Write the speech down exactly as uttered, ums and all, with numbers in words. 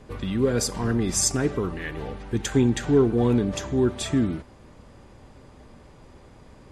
the U S Army Sniper Manual, between Tour one and Tour two.